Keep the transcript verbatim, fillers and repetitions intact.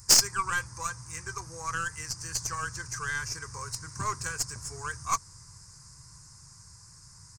cigarette butt into the water is discharge of trash, and a boat's been protested for it.